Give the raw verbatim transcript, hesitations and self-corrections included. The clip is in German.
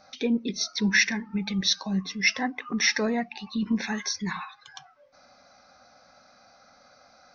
den Ist-Zustand mit dem Scroll-Zustand und steuert gegebenenfalls nach.